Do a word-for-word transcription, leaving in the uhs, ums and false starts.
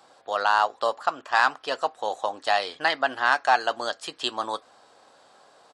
บ่ลาวตอบคำถามเกี่ยวกับข้อข้องใจในปัญหาการละเมิดสิทธิมนุษย์